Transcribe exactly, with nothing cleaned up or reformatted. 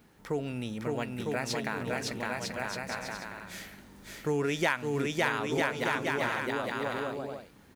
พรุ่งนี้มันวันนี้ราชการราชการราชการรู้หรือยังรู้หรือยังรู้หรือยัง